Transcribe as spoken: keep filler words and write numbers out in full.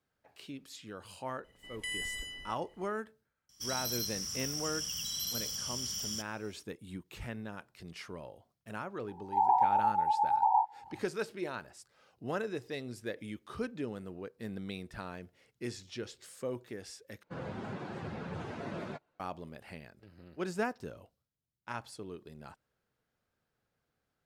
keeps your heart focused outward rather than inward when it comes to matters that you cannot control. And I really believe that God honors that. Because let's be honest, one of the things that you could do in the in the meantime is just focus on the problem at hand. Mm-hmm. What does that do? Absolutely nothing.